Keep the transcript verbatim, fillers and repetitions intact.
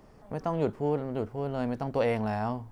ไม่ต้องหยุดพูดหยุดพูดเลยไม่ต้องตัวเองแล้ว